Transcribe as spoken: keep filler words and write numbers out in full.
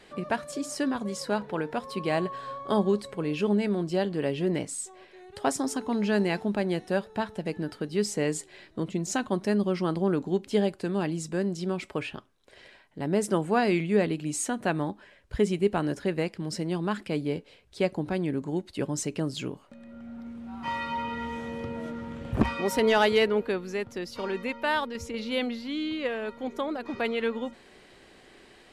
est parti ce mardi soir pour le Portugal, en route pour les Journées mondiales de la jeunesse. trois cent cinquante jeunes et accompagnateurs partent avec notre diocèse, dont une cinquantaine rejoindront le groupe directement à Lisbonne dimanche prochain. La messe d'envoi a eu lieu à l'église Saint-Amand, présidée par notre évêque, Monseigneur Marc Hayet, qui accompagne le groupe durant ces quinze jours. Monseigneur Hayet, donc vous êtes sur le départ de ces J M J, euh, content d'accompagner le groupe ?